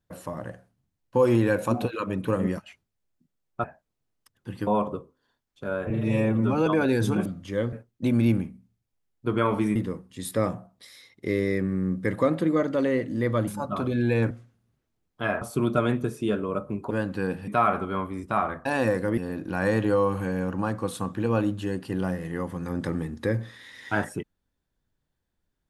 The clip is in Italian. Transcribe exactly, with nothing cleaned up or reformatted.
a fare. Poi il fatto dell'avventura mi piace, Eh, perché d'accordo. eh, Cioè, ma dobbiamo dobbiamo, dire solo Fige. Dimmi, dimmi. dobbiamo visitare. Capito, ci sta. Ehm, per quanto riguarda le, le valise, il fatto delle... Eh, assolutamente sì, allora, concordo. Ovviamente, Visitare, dobbiamo visitare. eh, capito, eh, l'aereo, eh, ormai costano più le valigie che l'aereo, fondamentalmente. Eh sì.